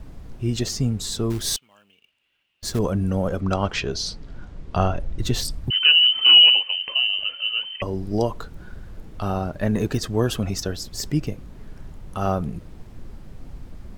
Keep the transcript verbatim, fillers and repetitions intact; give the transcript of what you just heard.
He just seems so smarmy, so annoying, obnoxious. Uh, it just a look, uh, and it gets worse when he starts speaking. Um,